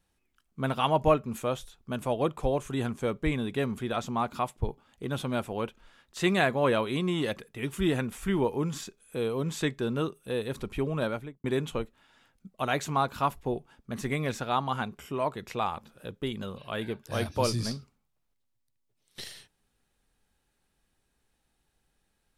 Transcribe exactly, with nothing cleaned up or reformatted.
Man rammer bolden først. Man får rødt kort, fordi han fører benet igennem, fordi der er så meget kraft på. Ender så med at få rødt. Tingagergaard, jeg er jo enig i, at det er jo ikke fordi, han flyver unds, øh, undsigtet ned øh, efter Pione, er i hvert fald ikke mit indtryk. Og der er ikke så meget kraft på, men til gengæld så rammer han klokkeklart af benet, og ikke, ja, og ikke bolden, ikke?